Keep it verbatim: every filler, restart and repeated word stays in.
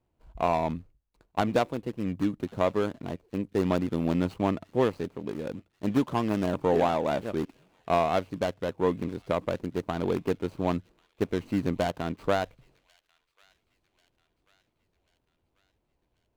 Um, I'm definitely taking Duke to cover, and I think they might even win this one. Florida State's really good. And Duke hung in there for a yeah. while last yep. week. Uh, obviously, back-to-back road games is tough, but I think they find a way to get this one, get their season back on track.